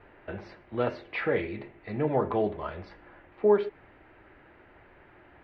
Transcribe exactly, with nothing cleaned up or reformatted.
less trade, and no more gold mines, forced